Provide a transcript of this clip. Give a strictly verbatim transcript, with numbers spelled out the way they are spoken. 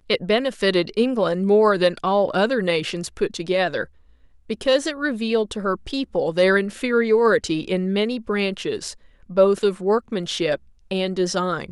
It benefited England more than all other nations put together, because it revealed to her people their inferiority in many branches, both of workmanship and design.